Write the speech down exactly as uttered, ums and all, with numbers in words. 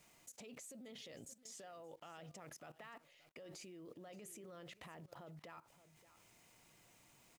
take submissions. So uh, he talks about that. Go to legacy launchpad pub dot com.